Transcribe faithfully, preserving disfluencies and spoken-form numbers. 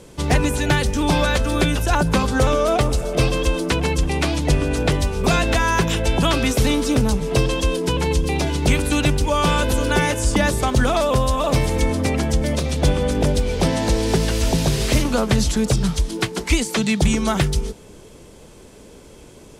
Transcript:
Anything I do, I do it out of love. Brother, don't be stingy now. Give to the poor tonight, share some love. King of the streets now, kiss to the beamer.